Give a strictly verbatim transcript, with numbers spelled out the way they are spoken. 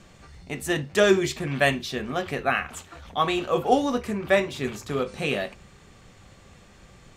It's a Doge convention, look at that. I mean, of all the conventions to appear,